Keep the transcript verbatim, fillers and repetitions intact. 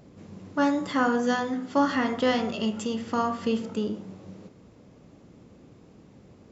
one thousand four hundred and eighty four fifty